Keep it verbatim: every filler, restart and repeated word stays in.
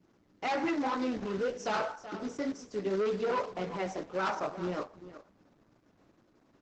Every morning he wakes up, listens to the radio and has a glass of milk.